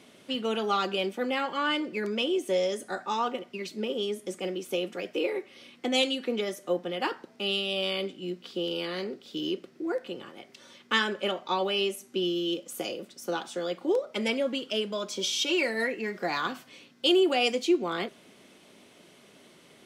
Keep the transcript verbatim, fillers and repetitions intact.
You go to log in from now on, your mazes are all gonna, your maze is going to be saved right there, and then you can just open it up and you can keep working on it. Um, it'll always be saved, so that's really cool. And then you'll be able to share your graph any way that you want.